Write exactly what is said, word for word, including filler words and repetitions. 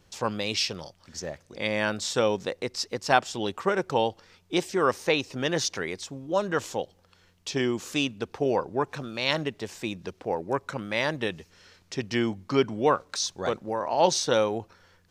transformational. Exactly. And so the, it's, it's absolutely critical. If you're a faith ministry, it's wonderful to feed the poor. We're commanded to feed the poor. We're commanded to do good works. Right. But we're also